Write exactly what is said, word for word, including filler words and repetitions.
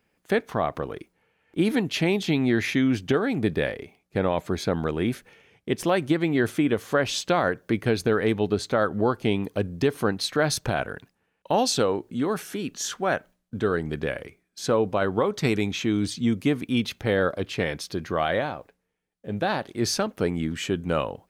fit properly. Even changing your shoes during the day can offer some relief. It's like giving your feet a fresh start because they're able to start working a different stress pattern. Also, your feet sweat during the day, so by rotating shoes, you give each pair a chance to dry out. And that is something you should know.